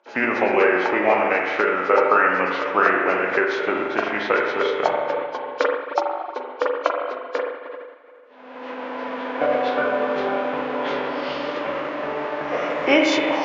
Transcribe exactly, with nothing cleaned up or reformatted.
beautiful ways. We want to make sure that that brain looks great when it gets to the tissue site system. It's